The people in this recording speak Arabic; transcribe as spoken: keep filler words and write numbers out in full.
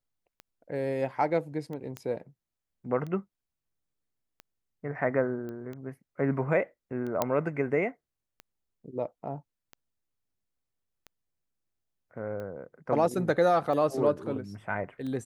آه، حاجة في جسم الإنسان. برضو. ايه الحاجة اللي في جسم البهاء، الأمراض الجلدية؟ لا. أه... طب خلاص انت قول. كده، خلاص قول الوقت قول خلص. مش عارف. اللي